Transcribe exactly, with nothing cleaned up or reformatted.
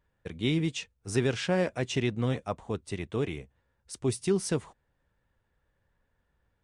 Сергеевич, завершая очередной обход территории, спустился в